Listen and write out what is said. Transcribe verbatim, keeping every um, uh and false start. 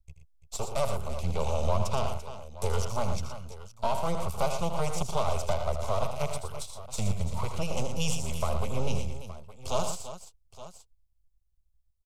so everyone can go home on time. There's Grainger, offering professional-grade supplies backed by product experts, so you can quickly and easily find what you need. Plus,